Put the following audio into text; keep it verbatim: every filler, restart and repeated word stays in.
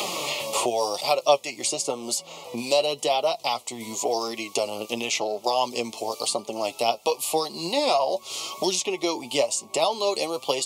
for how to update your system's metadata after you've already done an initial ROM import or something like that. But for now, we're just going to go, yes, download and replace